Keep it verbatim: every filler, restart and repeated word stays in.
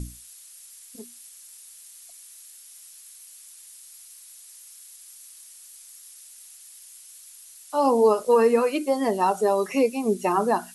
哦，我我有一点点了解，我可以跟你讲讲。